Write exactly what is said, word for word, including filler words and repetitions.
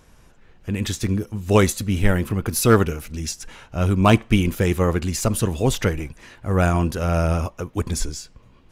an interesting voice to be hearing from a conservative, at least, uh, who might be in favor of at least some sort of horse trading around uh, witnesses.